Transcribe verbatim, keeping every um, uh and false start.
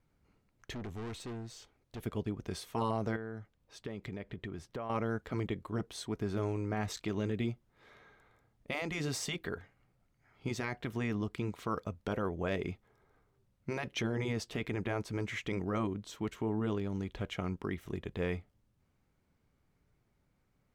Two divorces, difficulty with his father, staying connected to his daughter, coming to grips with his own masculinity. And he's a seeker. He's actively looking for a better way. And that journey has taken him down some interesting roads, which we'll really only touch on briefly today.